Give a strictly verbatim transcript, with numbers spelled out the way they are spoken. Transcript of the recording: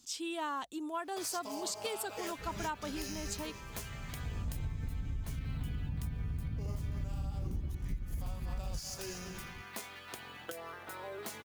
छिया, ई मॉडल सब मुश्किल सँ कोनो कपड़ा पहिरने छैक।